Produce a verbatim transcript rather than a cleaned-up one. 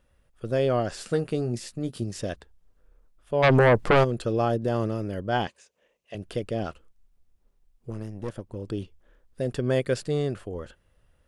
for they are a slinking, sneaking set, far more prone to lie down on their backs and kick out, when in difficulty, than to make a stand for it.